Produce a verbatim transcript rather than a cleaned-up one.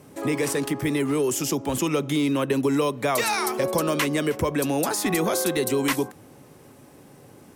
Niggas ain't keeping it real, so so so log in or then go log out. Yeah. Economy, yeah, me problem. Once you dey hustle, the Joe we go.